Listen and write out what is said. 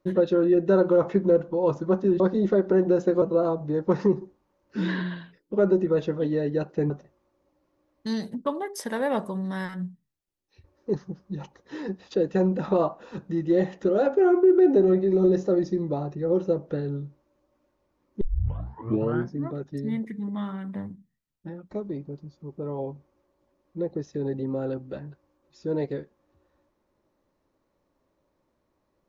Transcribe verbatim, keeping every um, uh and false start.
mi facevano diventare ancora più nervoso. Infatti dicevo, ma chi gli fai prendere se con rabbia? E poi quando ti faceva gli, gli attentati? Mm, con me ce l'aveva con me. Gli att- Cioè ti andava di dietro, eh, probabilmente non, non le stavi simpatica, forse a pelle. Buoni, Non c'è simpatici. niente di male. Eh, ho capito, tesoro, però non è questione di male o bene, è questione che